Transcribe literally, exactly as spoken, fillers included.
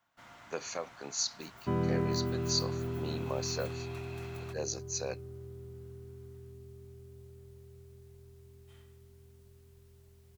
The falcon's beak carries bits of me, myself, the desert said.